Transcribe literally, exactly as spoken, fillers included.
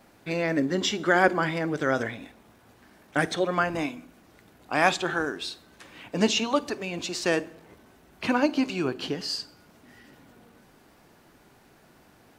hand, and then she grabbed my hand with her other hand. And I told her my name. I asked her hers. And then she looked at me and she said, "Can I give you a kiss?"